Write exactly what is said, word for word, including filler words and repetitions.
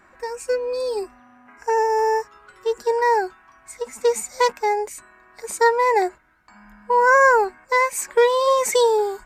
Doesn't mean. Uh, did you know? sixty seconds is a minute. Whoa, that's crazy.